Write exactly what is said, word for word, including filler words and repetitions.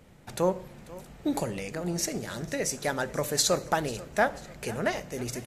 Un collega, un insegnante, si chiama il professor Panetta, che non è dell'istituto